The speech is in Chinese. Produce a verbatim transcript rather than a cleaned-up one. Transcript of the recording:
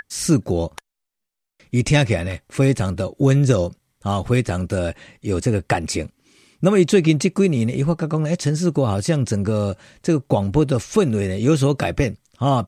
四国，一听起来呢非常的温柔啊，非常的有这个感情。那么最近这几年呢，一发觉讲，哎，陈四国好像整个这个广播的氛围呢有所改变啊，